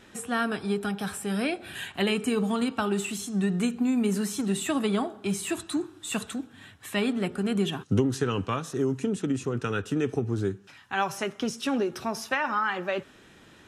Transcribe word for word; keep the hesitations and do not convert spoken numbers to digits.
Islam y est incarcérée. Elle a été ébranlée par le suicide de détenus, mais aussi de surveillants. Et surtout, surtout, Faïd la connaît déjà. Donc c'est l'impasse et aucune solution alternative n'est proposée. Alors cette question des transferts, hein, elle va être